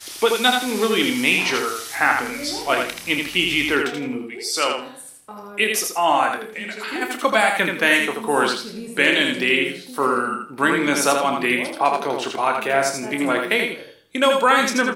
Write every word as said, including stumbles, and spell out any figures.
but nothing really major happens, like in P G thirteen movies. So it's odd. And I have to go back and thank, of course, Ben and Dave for bringing this up on Dave's Pop Culture Podcast and being like, hey, you know, Brian's never